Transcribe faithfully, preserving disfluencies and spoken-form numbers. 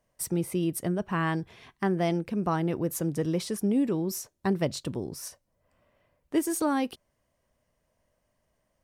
sesame seeds in the pan and then combine it with some delicious noodles and vegetables. This is like